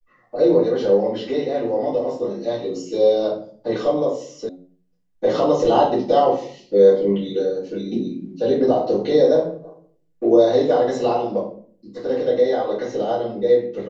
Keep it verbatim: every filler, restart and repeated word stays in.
ايوه يا باشا، هو مش جاي الاهلي، هو مضى اصلا الاهلي، بس آه، هيخلص هيخلص العقد بتاعه في في ال- في الفريق بتاع تركيا ده، وهيجي على كاس العالم بقى. انت كده كده جاي على كاس العالم، جايب